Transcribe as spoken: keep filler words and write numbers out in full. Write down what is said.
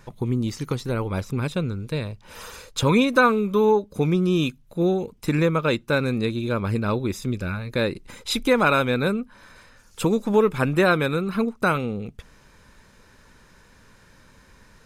고민이 있을 것이다라고 말씀하셨는데 정의당도 고민이 있고 딜레마가 있다는 얘기가 많이 나오고 있습니다. 그러니까 쉽게 말하면은 조국 후보를 반대하면은 한국당